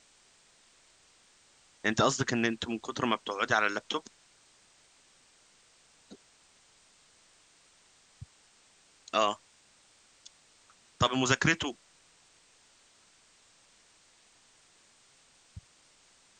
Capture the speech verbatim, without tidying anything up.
انت قصدك ان انت من كتر ما بتقعدي على اللابتوب؟ اه. طب مذاكرته؟